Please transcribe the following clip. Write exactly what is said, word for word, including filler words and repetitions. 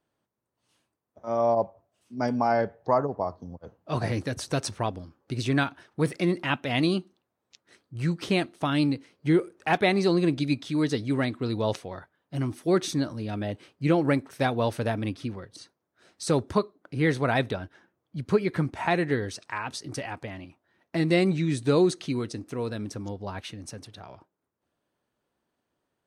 Uh, my my private parking way. Okay, that's that's a problem because you're not within App Annie. You can't find your App Annie's only going to give you keywords that you rank really well for, and unfortunately, Ahmed, you don't rank that well for that many keywords. So put here's what I've done: you put your competitors' apps into App Annie, and then use those keywords and throw them into Mobile Action and Sensor Tower.